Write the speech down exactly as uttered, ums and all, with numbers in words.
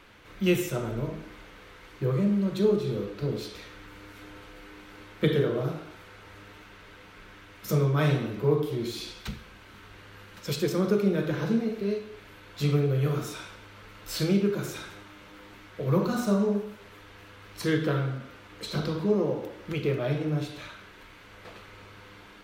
イエス様の予言の成就を通してペテロはその前に号泣し、そしてその時になって初めて自分の弱さ、罪深さ、愚かさを痛感したところを見てまいりました。